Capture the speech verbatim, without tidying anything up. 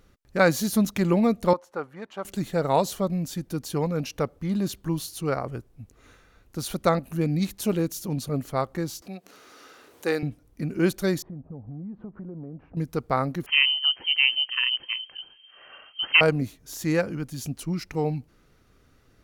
Ja, es ist uns gelungen, trotz der wirtschaftlich herausfordernden Situation ein stabiles Plus zu erarbeiten. Das verdanken wir nicht zuletzt unseren Fahrgästen, denn in Österreich sind noch nie so viele Menschen mit der Bahn gefahren. Ich freue mich sehr über diesen Zustrom.